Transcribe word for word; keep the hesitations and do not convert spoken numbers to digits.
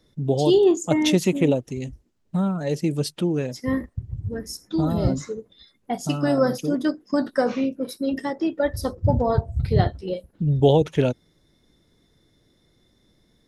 बहुत चीज है अच्छे से ऐसी? खिलाती है। हाँ, ऐसी वस्तु है। अच्छा, वस्तु है हाँ। ऐसी? ऐसी कोई हाँ वस्तु जो जो खुद कभी कुछ नहीं खाती बट सबको बहुत खिलाती है? बहुत खिलाती।